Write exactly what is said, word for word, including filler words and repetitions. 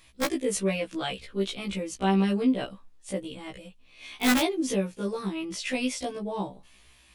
"Look at this ray of light which enters by my window," said the abbé, "and then observe the lines traced on the wall.